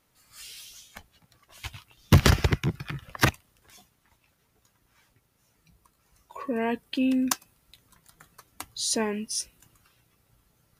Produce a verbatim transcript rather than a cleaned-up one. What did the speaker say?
Cracking sounds.